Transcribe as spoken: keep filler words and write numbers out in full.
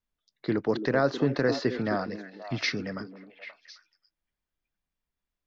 Che lo porterà al suo interesse finale, il cinema.